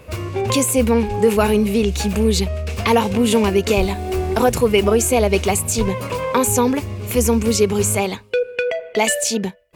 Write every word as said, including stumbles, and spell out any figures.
Que c'est bon de voir une ville qui bouge. Alors bougeons avec elle. Retrouvez Bruxelles avec la S T I B. Ensemble, faisons bouger Bruxelles. La S T I B.